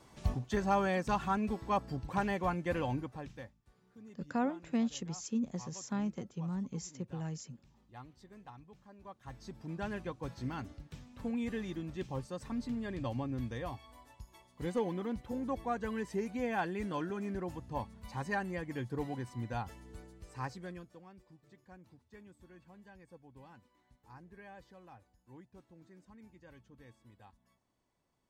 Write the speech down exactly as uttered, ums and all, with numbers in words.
국제사회에서 한국과 북한의 관계를 언급할 때 The current trend should be seen as a sign that demand is stabilizing. 양측은 남북한과 같이 분단을 겪었지만 통일을 이룬 지 벌써 삼십 년이 넘었는데요. 그래서 오늘은 통독 과정을 세계에 알린 언론인으로부터 자세한 이야기를 들어보겠습니다. 사십여 년 동안 굵직한 국제뉴스를 현장에서 보도한 안드레아 셜랄 로이터 통신 선임 기자를 초대했습니다.